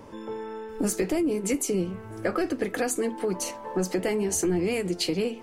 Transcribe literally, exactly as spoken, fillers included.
Воспитание детей – какой-то прекрасный путь. Воспитание сыновей и дочерей